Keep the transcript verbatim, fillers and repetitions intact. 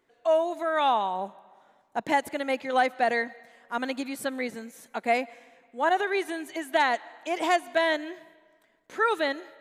Overall, a pet's going to make your life better. I'm going to give you some reasons, okay? One of the reasons is that it has been proven